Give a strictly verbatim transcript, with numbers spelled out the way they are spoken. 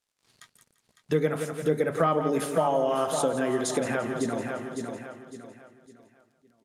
they're gonna they're gonna probably fall off. So now you're just gonna have you know you know.